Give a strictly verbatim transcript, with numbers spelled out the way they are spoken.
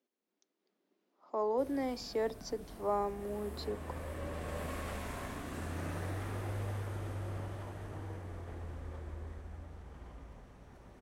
холодное сердце два мультик